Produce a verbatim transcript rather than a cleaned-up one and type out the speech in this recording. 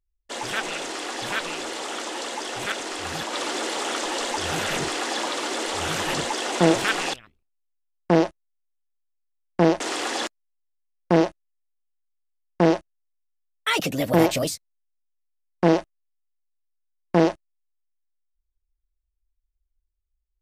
I could live with that choice.